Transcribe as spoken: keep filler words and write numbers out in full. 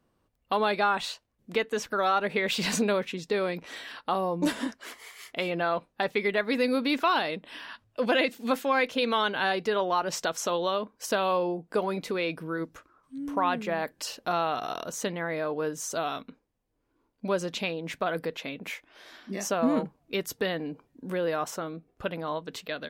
oh my gosh, get this girl out of here. She doesn't know what she's doing. Um, and, you know, I figured everything would be fine. But I, before I came on, I did a lot of stuff solo. So going to a group mm. project uh, scenario was um, was a change, but a good change. Yeah. So mm. it's been really awesome putting all of it together.